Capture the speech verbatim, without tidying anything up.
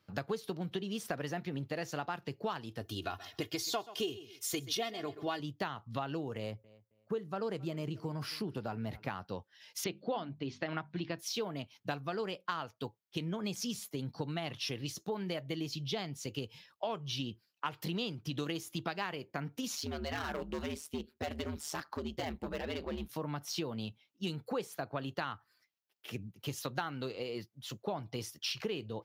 Da questo punto di vista, per esempio, mi interessa la parte qualitativa, perché so che se genero qualità, valore, quel valore viene riconosciuto dal mercato. Se Quantist è un'applicazione dal valore alto che non esiste in commercio e risponde a delle esigenze che oggi altrimenti dovresti pagare tantissimo denaro, dovresti perdere un sacco di tempo per avere quelle informazioni, io in questa qualità che, che sto dando eh, su Quantist ci credo